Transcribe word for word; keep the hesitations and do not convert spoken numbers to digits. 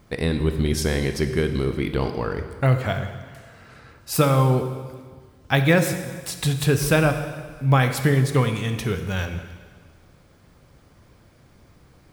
End with me saying it's a good movie, don't worry. Okay. So, I guess to, to set up my experience going into it then,